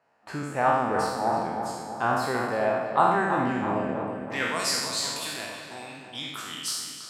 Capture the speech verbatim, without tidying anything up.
two thousand respondents answered that under the new normal, their risk of Q NET will increase.